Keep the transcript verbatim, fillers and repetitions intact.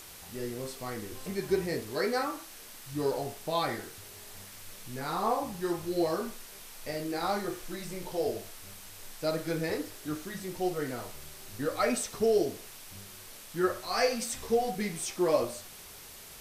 Yeah, you must find it. Give you a good hint. Right now, you're on fire. Now you're warm, and now you're freezing cold. Is that a good hint? You're freezing cold right now. You're ice cold. You're ice cold, baby scrubs.